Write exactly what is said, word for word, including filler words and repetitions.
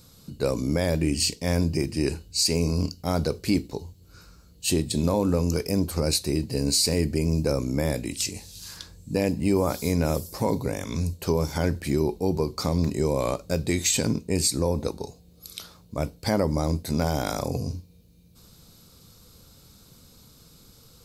The marriage ended, seeing other people. She's no longer interested in saving the marriage. That you are in a program to help you overcome your addiction is laudable. But paramount now